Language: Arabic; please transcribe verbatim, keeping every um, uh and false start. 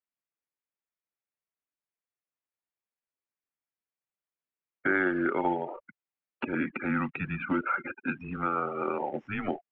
آه آه، كاي كايروكي لي شوية حاجات قديمة عظيمة.